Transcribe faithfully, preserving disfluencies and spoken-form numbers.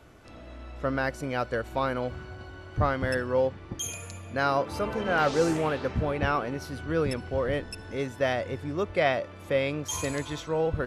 from maxing out their final primary role. Now, something that I really wanted to point out, and this is really important, is that if you look at Fang's Synergist role, her